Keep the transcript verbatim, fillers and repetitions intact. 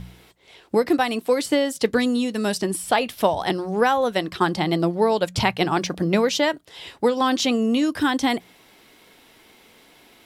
We're combining forces to bring you the most insightful and relevant content in the world of tech and entrepreneurship. We're launching new content